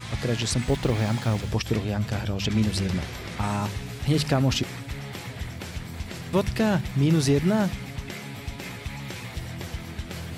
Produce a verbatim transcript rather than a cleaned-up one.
Akrát, že som po troch jamkách alebo po štyroch jamkách hral, že minus jedna. A hneď kamoši. Vodka, minus jedna?